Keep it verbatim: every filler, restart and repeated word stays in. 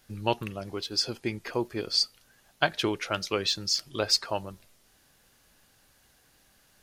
in modern languages have been copious; actual translations less common.